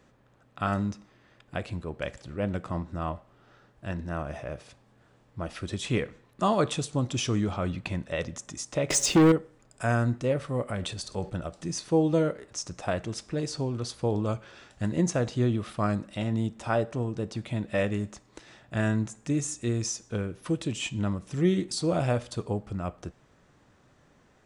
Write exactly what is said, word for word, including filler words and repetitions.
And I can go back to the render comp now, and now I have my footage here. Now I just want to show you how you can edit this text here, and therefore I just open up this folder. It's the titles placeholders folder, and inside here you find any title that you can edit. And this is uh, footage number three, so I have to open up the